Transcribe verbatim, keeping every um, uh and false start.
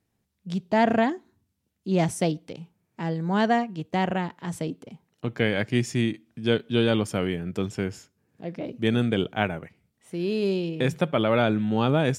guitarra y aceite. Almohada, guitarra, aceite. Ok, aquí sí, yo, yo ya lo sabía. Entonces, okay. Vienen del árabe. Sí. Esta palabra almohada es